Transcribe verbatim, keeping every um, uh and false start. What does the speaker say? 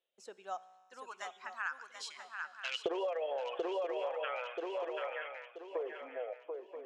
ဆိုပြီးတော့သူတို့ကိုတက်ဖတ်ထားတာပါရှင်သူတို့ကတော့သူတို့ကတော့သူတို့ကတော့သူတို့ကိုဖွဲ့စည်း